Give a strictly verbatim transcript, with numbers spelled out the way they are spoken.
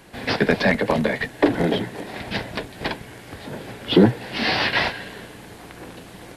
Get that tank up on deck. Roger. Sir?